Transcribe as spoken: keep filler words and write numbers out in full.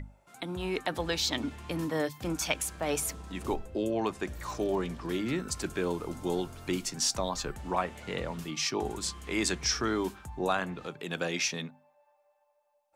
a new evolution in the fintech space. You've got all of the core ingredients to build a world-beating startup right here on these shores. It is a true land of innovation.